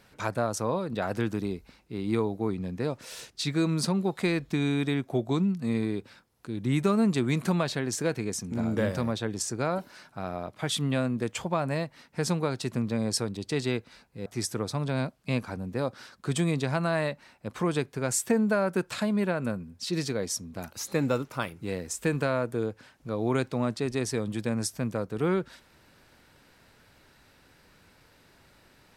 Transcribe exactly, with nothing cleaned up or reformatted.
받아서 이제 아들들이 이어오고 있는데요. 지금 선곡해 드릴 곡은 예, 그 리더는 이제 윈턴 마샬리스가 되겠습니다. 네. 윈턴 마샬리스가 아, 팔십 년대 초반에 해성과 같이 등장해서 이제 재즈 아티스트로 성장해 가는데요. 그 중에 이제 하나의 프로젝트가 스탠다드 타임이라는 시리즈가 있습니다. 스탠다드 타임. 예, 스탠다드 그러니까 오랫동안 재즈에서 연주되는 스탠다드를